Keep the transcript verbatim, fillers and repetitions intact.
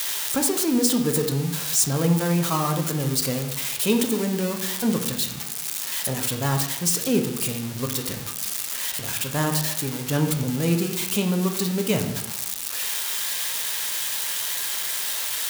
Presently Mister Witherden, smelling very hard at the nosegay, came to the window and looked at him. And after that Mister Abel came and looked at him. And after that the old gentleman lady came and looked at him again.